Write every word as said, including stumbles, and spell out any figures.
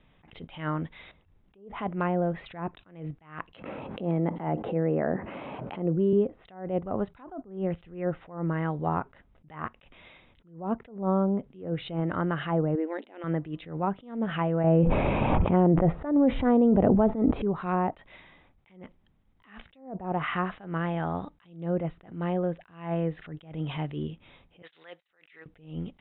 back to town. Dave had Milo strapped on his back in a carrier, and we started what was probably a three or four mile walk back. We walked along the ocean on the highway. We weren't down on the beach. We were walking on the highway, and the sun was shining, but it wasn't too hot. And after about a half a mile, I noticed that Milo's eyes were getting heavy. His lids were drooping,